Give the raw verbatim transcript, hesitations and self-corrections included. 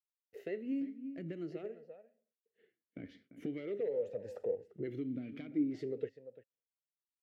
Φεύγει Εντεναζάρ. Φοβερό το στατιστικό. Με εβδομήντα κάτι συμμετοχή.